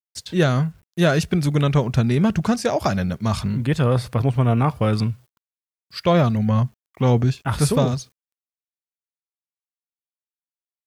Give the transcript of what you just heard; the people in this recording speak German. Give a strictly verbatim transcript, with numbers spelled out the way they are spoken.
Ja, ja, ich bin sogenannter Unternehmer. Du kannst ja auch eine machen. Geht das? Was muss man da nachweisen? Steuernummer, glaube ich. Ach das so. war's.